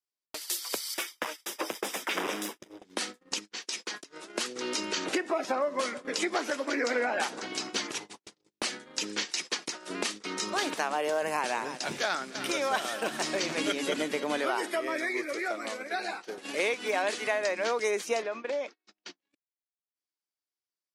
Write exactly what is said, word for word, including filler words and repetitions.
¿Qué pasa con, qué pasa con Mario Vergara? ¿Dónde está Mario Vergara? Acá, no. ¿Qué va? Bienvenido, intendente, ¿cómo le va? ¿Dónde está Mario? ¿Alguien lo vio, Mario Vergara? Eh, que a ver, tirá de nuevo, que decía el hombre.